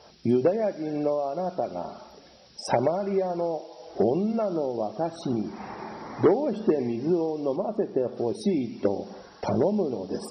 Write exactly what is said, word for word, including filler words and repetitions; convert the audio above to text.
ユダヤ人のあなたがサマリアの女の私にどうして水を飲ませてほしいと頼むのです